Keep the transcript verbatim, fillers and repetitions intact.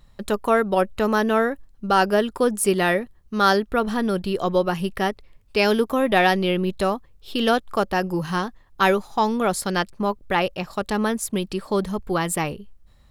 কৰ্ণাটকৰ বৰ্তমানৰ বাগলকোট জিলাৰ মালপ্ৰভা নদী অৱবাহিকাত তেওঁলোকৰ দ্বাৰা নিৰ্মিত শিলত কটা গুহা আৰু সংৰচনাত্মক প্ৰায় এশটামান স্মৃতিসৌধ পোৱা যায়।